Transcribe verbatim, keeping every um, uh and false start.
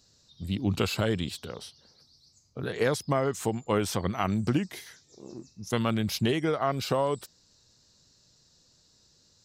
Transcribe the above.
Wie unterscheide ich das? Also erstmal vom äußeren Anblick. Wenn man den Schnägel anschaut,